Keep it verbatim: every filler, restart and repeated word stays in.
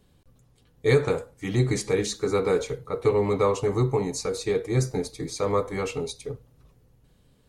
Это — великая историческая задача, которую мы должны выполнить со всей ответственностью и самоотверженностью.